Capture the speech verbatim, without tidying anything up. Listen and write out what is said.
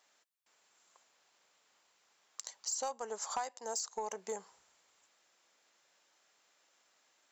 соболев хайп на скорби